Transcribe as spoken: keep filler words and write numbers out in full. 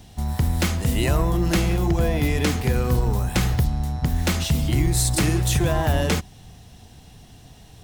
The only way to go, she used to try to